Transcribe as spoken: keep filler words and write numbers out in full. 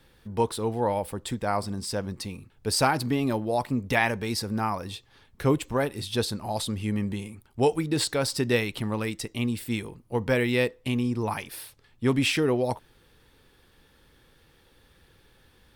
books overall for two thousand seventeen. Besides being a walking database of knowledge, Coach Brett is just an awesome human being. What we discuss today can relate to any field, or better yet, any life. You'll be sure to walk